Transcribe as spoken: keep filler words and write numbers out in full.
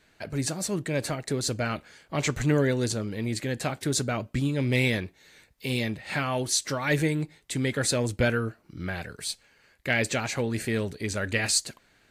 But he's also going to talk to us about entrepreneurialism, and he's going to talk to us about being a man and how striving to make ourselves better matters. Guys, Josh Holyfield is our guest.